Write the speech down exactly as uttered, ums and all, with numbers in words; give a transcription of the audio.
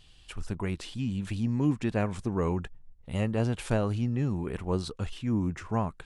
With a great heave he moved it out of the road, and as it fell he knew it was a huge rock.